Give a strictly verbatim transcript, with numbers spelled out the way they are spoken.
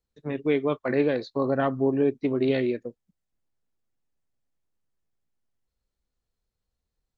मेरे को एक बार पड़ेगा इसको, अगर आप बोल रहे हो इतनी बढ़िया है ये तो।